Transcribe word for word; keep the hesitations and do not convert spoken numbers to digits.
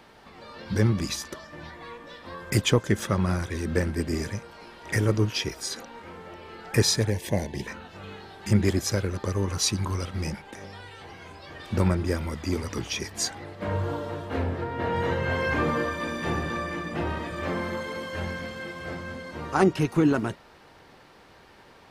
Ben visto. E ciò che fa amare e ben vedere è la dolcezza. Essere affabile, indirizzare la parola singolarmente. Domandiamo a Dio la dolcezza. Anche quella mattina